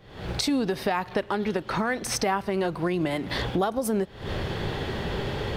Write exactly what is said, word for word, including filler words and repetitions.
to the fact that under the current staffing agreement, levels in the